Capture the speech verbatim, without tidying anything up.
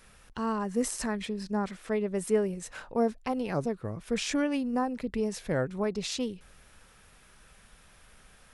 Ah, this time she was not afraid of Azilia's or of any other girl, for surely none could be as fair and white as she.